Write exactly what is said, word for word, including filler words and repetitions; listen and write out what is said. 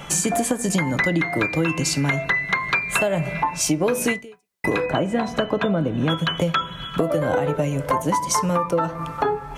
実質殺人のトリックを解いてしまい、さらに死亡推定時刻を改ざんしたことまで見破って僕のアリバイを崩してしまうとは。